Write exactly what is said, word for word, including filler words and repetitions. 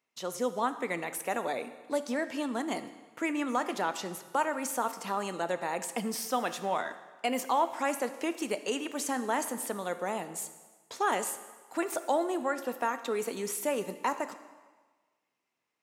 Essentials you'll want for your next getaway, like European linen, premium luggage options, buttery soft Italian leather bags, and so much more. And is all priced at fifty to eighty percent less than similar brands. Plus, Quince only works with factories that use safe and ethical